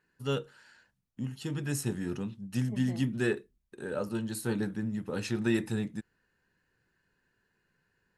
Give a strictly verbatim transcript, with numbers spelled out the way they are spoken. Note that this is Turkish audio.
da ülkemi de seviyorum. Hı Dil hı. bilgim de e, az önce söylediğim gibi aşırı da yetenekli.